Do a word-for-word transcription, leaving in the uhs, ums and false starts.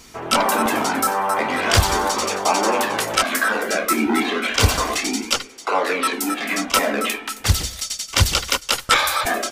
causing significant damage.